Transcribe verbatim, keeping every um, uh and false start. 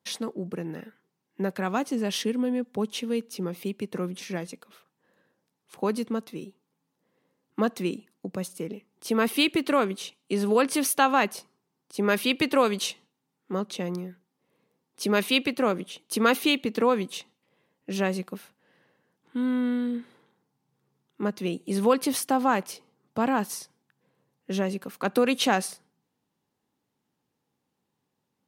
убранная. На кровати за ширмами почивает Тимофей Петрович Жазиков. Входит Матвей. Матвей у постели. «Тимофей Петрович, извольте вставать! Тимофей Петрович!» Молчание. «Тимофей Петрович! Тимофей Петрович!» Жазиков. «М-м-м...» Матвей. «Извольте вставать! Пора-с!» Жазиков. «Который час?»